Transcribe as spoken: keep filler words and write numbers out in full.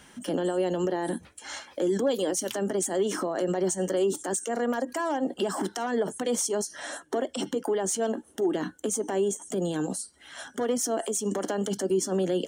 que no la voy a nombrar, el dueño de cierta empresa dijo en varias entrevistas que remarcaban y ajustaban los precios por especulación pura. Ese país teníamos. Por eso es importante esto que hizo Milei